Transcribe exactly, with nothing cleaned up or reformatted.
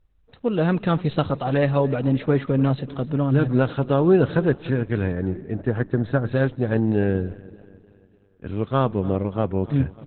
تقول له هم كان في سخط عليها وبعدين شوي شوي الناس يتقبلون. لا لا خطاوين أخذت شكلها يعني. أنت حتى من ساعة سألتني عن الرقابة وما الرقابة وقتها.